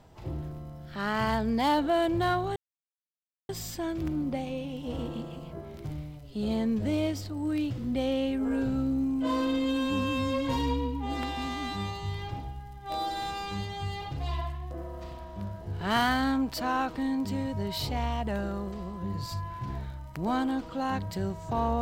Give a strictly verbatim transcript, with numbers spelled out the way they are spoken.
I'll never know a Sunday in this weekday room. I'm talking to the shadows, one o'clock till four.